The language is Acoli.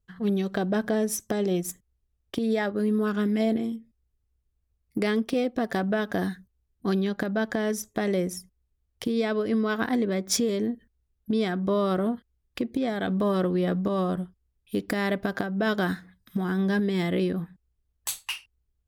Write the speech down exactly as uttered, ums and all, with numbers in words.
onyo Kabakas Palace kiyabo i mwaka mene? Gang ker pa Kabaka onyo Kabakas Palace kiyabo i mwaka alip acel mia aboro ki pyera aboro wiye aboro i kare pa Kabaka Mwanga me aryo.